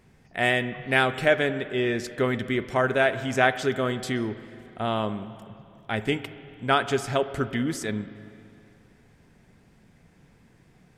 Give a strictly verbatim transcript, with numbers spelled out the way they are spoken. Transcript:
And now Kevin is going to be a part of that. He's actually going to, um, I think, not just help produce and